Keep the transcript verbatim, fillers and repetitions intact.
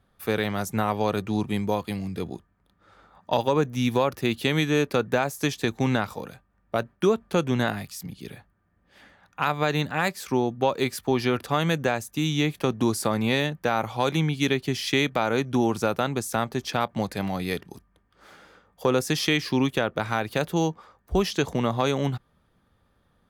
فریم از نوار دوربین باقی مونده بود. آقا به دیوار تکیه میده تا دستش تکون نخوره و دو تا دونه عکس میگیره. اولین عکس رو با اکسپوژر تایم دستی یک تا دو ثانیه در حالی میگیره که شی برای دور زدن به سمت چپ متمایل بود. خلاصه شی شروع کرد به حرکت و پشت خونه های اون